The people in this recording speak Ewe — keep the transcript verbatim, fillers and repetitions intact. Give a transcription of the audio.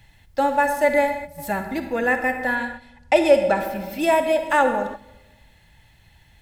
tɔ va se ɖe zã blibo la katã eye gbafivi aɖe awɔ